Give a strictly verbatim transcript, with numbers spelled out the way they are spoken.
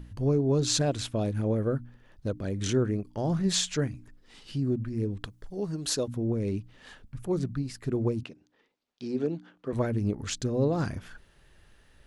Boy was satisfied, however, that by exerting all his strength, he would be able to pull himself away before the beast could awaken, even providing it were still alive.